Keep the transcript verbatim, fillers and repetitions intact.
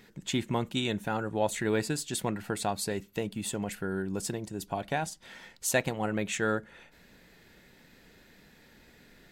the Chief Monkey and founder of Wall Street Oasis. Just wanted to first off say thank you so much for listening to this podcast. Second, wanted to make sure